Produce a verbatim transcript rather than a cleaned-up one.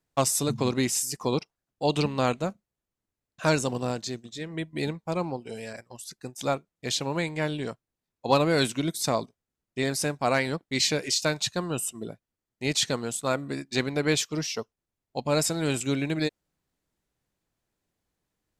Hı Hastalık hı. olur, bir işsizlik olur. O durumlarda her zaman harcayabileceğim bir benim param oluyor yani. O sıkıntılar yaşamamı engelliyor. O bana bir özgürlük sağlıyor. Diyelim senin paran yok, bir işe, işten çıkamıyorsun bile. Niye çıkamıyorsun? Abi cebinde beş kuruş yok. O para senin özgürlüğünü bile